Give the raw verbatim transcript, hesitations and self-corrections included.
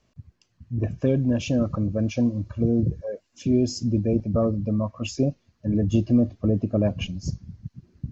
The Third National Convention included a fierce debate about democracy and legitimate political actions.